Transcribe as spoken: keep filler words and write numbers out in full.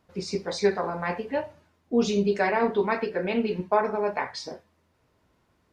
participació telemàtica us indicarà automàticament l'import de la taxa.